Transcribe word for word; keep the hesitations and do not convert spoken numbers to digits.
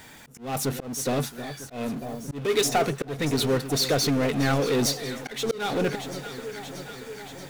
Lots of fun stuff. Um, the biggest topic that I think is worth discussing right now is actually not Winnipeg.